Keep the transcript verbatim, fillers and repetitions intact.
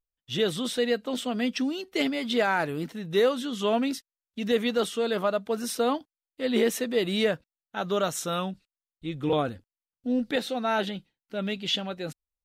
Jesus seria tão somente um intermediário entre Deus e os homens e, devido à sua elevada posição, ele receberia adoração e glória. Um personagem também que chama atenção